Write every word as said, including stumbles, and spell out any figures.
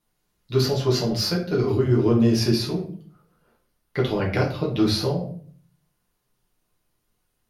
deux cent soixante-sept rue René Sesseau, quatre-vingt-quatre, deux cents